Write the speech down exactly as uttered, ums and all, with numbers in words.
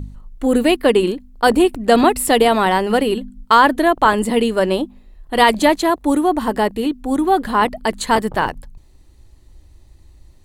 पूर्वेकडील अधिक दमट सड्या माळांवरील आर्द्र पानझडी वने राज्याच्या पूर्व भागातील पूर्व घाट आच्छादतात.